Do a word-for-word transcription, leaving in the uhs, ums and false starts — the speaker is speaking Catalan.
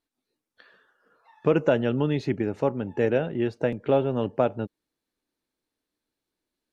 Pertany al municipi de Formentera i està inclòs en el Parc Natural de Formentera.